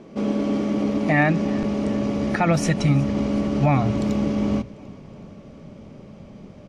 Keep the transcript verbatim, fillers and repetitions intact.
and color setting one.